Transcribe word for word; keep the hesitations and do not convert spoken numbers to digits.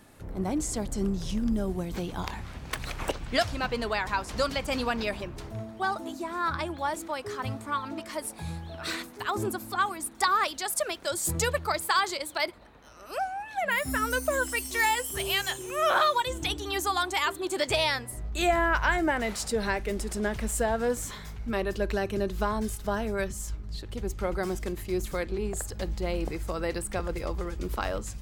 And I'm certain you know where they are. Look him up in the warehouse. Don't let anyone near him. Well, yeah, I was boycotting prom because uh, thousands of flowers die just to make those stupid corsages, but... Uh, and I found the perfect dress, and uh, what is taking you so long to ask me to the dance? Yeah, I managed to hack into Tanaka's servers. Made it look like an advanced virus. Should keep his programmers confused for at least a day before they discover the overwritten files.